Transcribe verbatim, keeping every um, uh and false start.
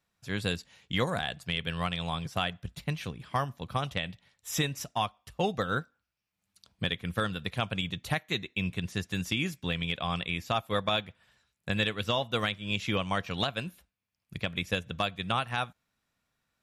says your ads may have been running alongside potentially harmful content since October. Meta confirmed that the company detected inconsistencies, blaming it on a software bug, and that it resolved the ranking issue on March eleventh. The company says the bug did not have